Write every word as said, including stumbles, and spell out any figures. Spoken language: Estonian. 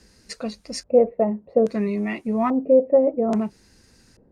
kasutas Keefe pseudonüüme Juan Keefe ja Ona.